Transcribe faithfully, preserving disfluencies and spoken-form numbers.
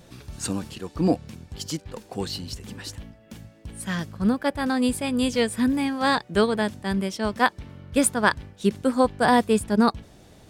その記録もきちっと更新してきました。さあこの方のにせんにじゅうさんねんはどうだったんでしょうか。ゲストはヒップホップアーティストの